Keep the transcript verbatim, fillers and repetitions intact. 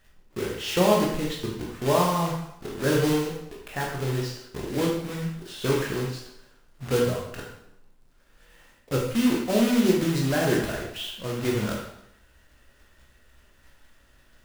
where Shaw depicts the bourgeois, the rebel, the capitalist, the workman, the socialist, the doctor. A few only of these latter types are given up.